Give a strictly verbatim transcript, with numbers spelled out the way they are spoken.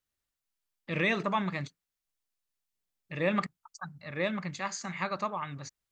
الريال طبعا ما كانش الريال ما كانش احسن الريال ما كانش احسن حاجه طبعا، بس